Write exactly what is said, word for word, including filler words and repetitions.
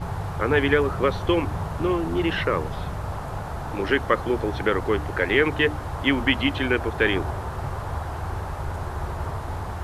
Она виляла хвостом, но не решалась. Мужик похлопал себя рукой по коленке и убедительно повторил: